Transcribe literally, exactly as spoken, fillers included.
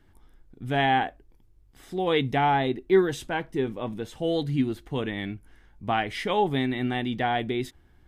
that Floyd died irrespective of this hold he was put in by Chauvin, and that he died based